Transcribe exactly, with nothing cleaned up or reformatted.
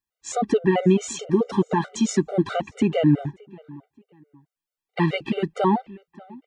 sans te blâmer si d'autres parties se contractent également. Avec le temps,